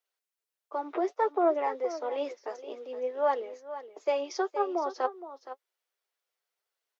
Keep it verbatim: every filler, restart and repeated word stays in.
Compuesta por grandes solistas individuales, se hizo famosa